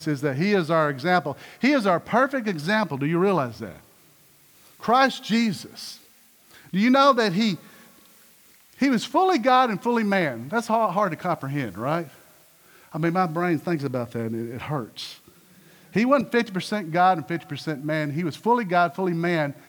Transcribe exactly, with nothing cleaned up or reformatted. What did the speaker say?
is that he is our example. He is our perfect example. Do you realize that? Christ Jesus. Do you know that he, he was fully God and fully man? That's hard to comprehend, right? I mean, my brain thinks about that and it, it hurts. He wasn't fifty percent God and fifty percent man. He was fully God, fully man,